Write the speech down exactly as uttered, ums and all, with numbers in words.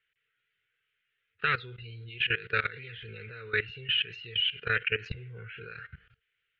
大族坪遗址的历史年代为新石器时代至青铜时代。